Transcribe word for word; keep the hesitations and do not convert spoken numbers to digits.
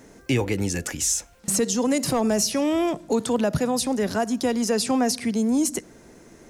et organisatrice. Cette journée de formation autour de la prévention des radicalisations masculinistes